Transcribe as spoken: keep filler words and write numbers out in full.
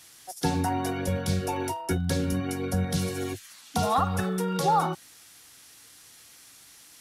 Walk, walk.